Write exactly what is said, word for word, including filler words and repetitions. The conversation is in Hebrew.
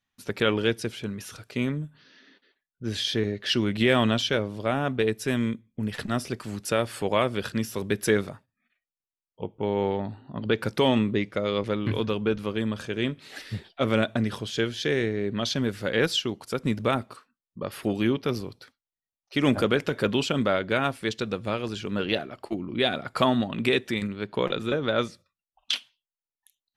מסתכל על רצף של משחקים, זה שכשהוא הגיע העונה שעברה, בעצם הוא נכנס לקבוצה אפורה והכניס הרבה צבע. או פה הרבה כתום בעיקר, אבל עוד הרבה דברים אחרים. אבל אני חושב שמה שמבאס שהוא קצת נדבק באפרוריות הזאת. כאילו הוא מקבל את הכדור שם באגף, ויש את הדבר הזה שאומר, יאללה, קולו, יאללה, come on, get in, וכל הזה, ואז